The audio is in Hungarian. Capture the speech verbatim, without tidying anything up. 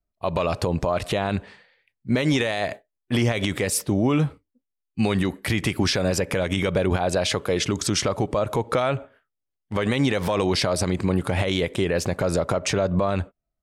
a Balaton partján. Mennyire lihegjük ezt túl, mondjuk kritikusan ezekkel a gigaberuházásokkal és luxus lakóparkokkal, vagy mennyire valós az, amit mondjuk a helyiek éreznek azzal kapcsolatban,